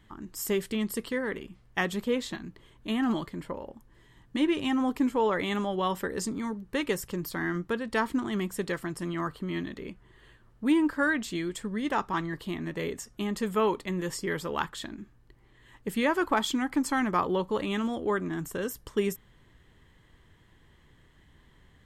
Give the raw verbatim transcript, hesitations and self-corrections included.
safety and security, education, animal control. Maybe animal control or animal welfare isn't your biggest concern, but it definitely makes a difference in your community. We encourage you to read up on your candidates and to vote in this year's election. If you have a question or concern about local animal ordinances, please